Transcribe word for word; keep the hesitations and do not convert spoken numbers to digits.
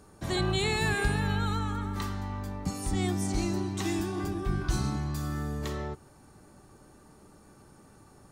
Then you seems you too.